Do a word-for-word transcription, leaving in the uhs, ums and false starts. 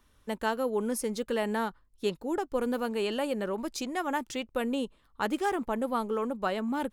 எனக்காக ஒன்னும் செஞ்சுக்கலன்னா என் கூட பொறந்தவங்க எல்லாம் என்ன ரொம்ப சின்னவனா ட்ரீட் பண்ணி அதிகாரம் பண்ணுவாங்களோன்னு பயமா இருக்கு.